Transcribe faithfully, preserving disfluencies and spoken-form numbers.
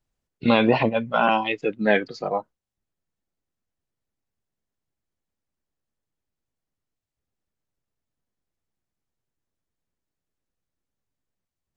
ما دي حاجات بقى عايزة دماغ بصراحة.